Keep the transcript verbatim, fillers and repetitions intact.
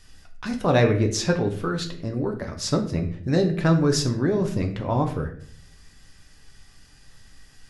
I thought I would get settled first and work out something, and then come with some real thing to offer.